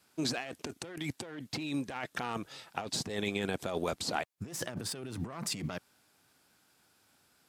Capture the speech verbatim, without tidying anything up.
at the thirty-third team dot com, outstanding N F L website. This episode is brought to you by